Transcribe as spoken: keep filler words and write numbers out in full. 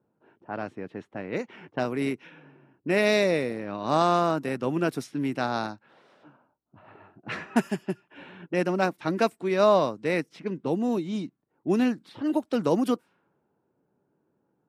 잘하세요. 제 스타일. 자, 우리 네, 아, 네, 너무나 좋습니다. 네, 너무나 반갑고요. 네, 지금 너무 이 오늘 선곡들 너무 좋.